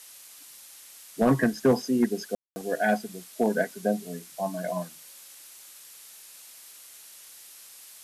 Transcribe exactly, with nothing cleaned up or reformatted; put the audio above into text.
One can still see the scar where acid was poured accidentally on my arm.